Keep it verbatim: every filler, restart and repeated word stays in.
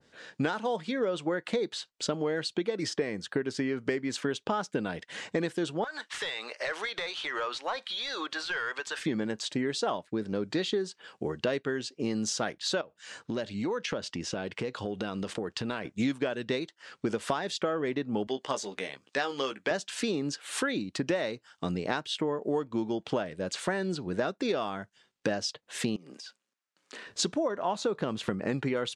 Not all heroes wear capes. Some wear spaghetti stains, courtesy of Baby's First Pasta Night. And if there's one thing everyday heroes like you deserve, it's a few minutes to yourself with no dishes or diapers in sight. So let your trusty sidekick hold down the fort tonight. You've got a date with a five-star rated mobile puzzle game. Download Best Fiends free today on the App Store or Google Play. That's Friends without the R, Best Fiends. Support also comes from N P R